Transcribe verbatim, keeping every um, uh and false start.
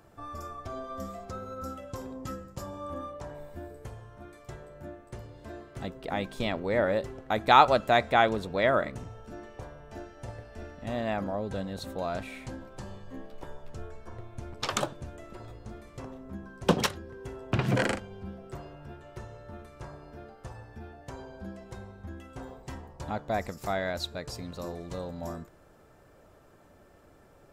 I, I can't wear it. I got what that guy was wearing. An emerald in his flesh. Knockback and fire aspect seems a little more important.